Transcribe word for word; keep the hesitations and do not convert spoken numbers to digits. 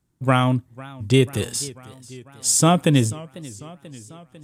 Brown did this. Something is